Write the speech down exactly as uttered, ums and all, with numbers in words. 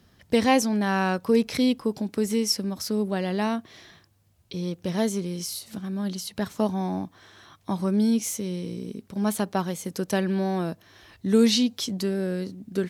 Pérez, on a coécrit, co-composé ce morceau, Walala. Et Pérez, il est vraiment il est super fort en, en remix. Et pour moi, ça paraissait totalement euh, logique de, de,